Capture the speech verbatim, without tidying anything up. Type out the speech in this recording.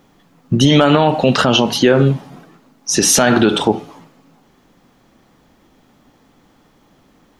Dix manants contre un gentilhomme, c'est cinq de trop.